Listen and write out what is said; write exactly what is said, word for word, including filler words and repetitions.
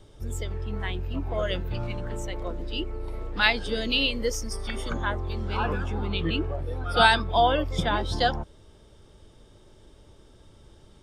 seventeen nineteen for M Phil Clinical Psychology. My journey in this institution has been very rejuvenating. So I am all charged up